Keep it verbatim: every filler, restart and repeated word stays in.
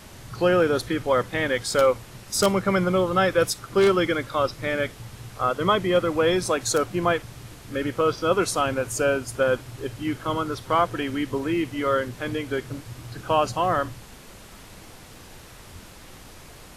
clearly those people are panicked. So someone coming in the middle of the night, that's clearly going to cause panic. Uh, there might be other ways, like so if you might maybe post another sign that says that if you come on this property, we believe you are intending to, to cause harm.